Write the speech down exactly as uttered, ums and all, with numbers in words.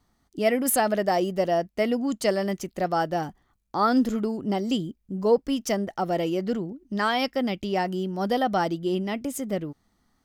ಎರಡು ಸಾವಿರದ ಐದರ ತೆಲುಗು ಚಲನಚಿತ್ರವಾದ ಆಂಧ್ರುಡು-ನಲ್ಲಿ ಗೋಪೀಚಂದ್ ಅವರ ಎದುರು ನಾಯಕ ನಟಿಯಾಗಿ ಮೊದಲ ಬಾರಿಗೆ ನಟಿಸಿದರು.